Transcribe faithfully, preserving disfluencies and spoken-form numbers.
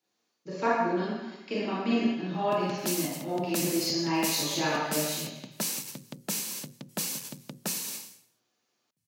De fakbûnen kinne mar min in hâlding fine oangeande dizze nije sosjale kwestje.